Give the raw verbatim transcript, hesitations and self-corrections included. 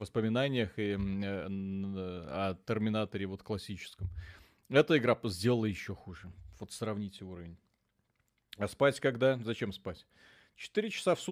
воспоминаниях и, э, о Терминаторе вот классическом. Эта игра сделала еще хуже. Вот сравните уровень. А спать когда? Зачем спать? четыре часа в сутки